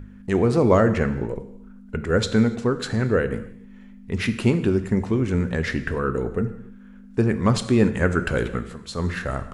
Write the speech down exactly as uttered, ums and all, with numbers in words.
It was a large envelope, addressed in a clerk's handwriting, and she came to the conclusion, as she tore it open, that it must be an advertisement from some shop.